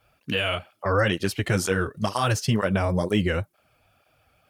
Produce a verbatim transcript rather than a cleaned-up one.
Yeah. Already, just because they're the hottest team right now in La Liga.